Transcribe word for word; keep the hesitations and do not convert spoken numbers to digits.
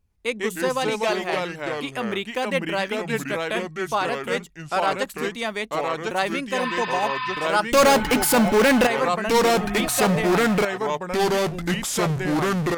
ਇਹ ਗੁੱਸੇ ਵਾਲੀ ਗੱਲ ਹੈ ਕਿ ਅਮਰੀਕਾ ਦੇ ਡਰਾਈਵਿੰਗ ਇੰਸਟ੍ਰਕਟਰ ਭਾਰਤ ਵਿੱਚ ਅਰਾਜਕ ਸਥਿਤੀਆਂ ਵਿੱਚ ਡਰਾਈਵਿੰਗ ਕਰਨ ਤੋਂ ਬਾਅਦ ਰਾਤੋਂ ਰਾਤ ਇੱਕ ਸੰਪੂਰਨ ਡਰਾਈਵਰ ਬਣਨ ਦੀ ਉਮੀਦ ਕਰਦੇ ਹਨ।